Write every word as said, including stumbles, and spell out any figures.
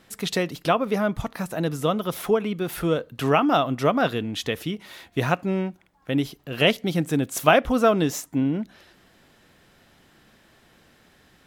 festgestellt, ich glaube, wir haben im Podcast eine besondere Vorliebe für Drummer und Drummerinnen, Steffi. Wir hatten, wenn ich recht mich entsinne, zwei Posaunisten,